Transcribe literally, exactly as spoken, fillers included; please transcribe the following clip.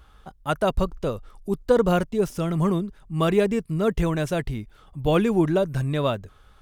आता फक्त उत्तर भारतीय सण म्हणून मर्यादित न ठेवण्यासाठी बॉलिवूडला धन्यवाद.